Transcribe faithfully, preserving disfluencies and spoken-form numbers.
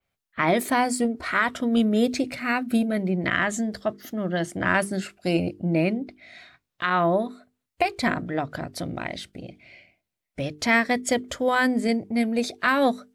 Alpha-Sympathomimetika, wie man die Nasentropfen oder das Nasenspray nennt, auch Beta-Blocker zum Beispiel. Beta-Rezeptoren sind nämlich auch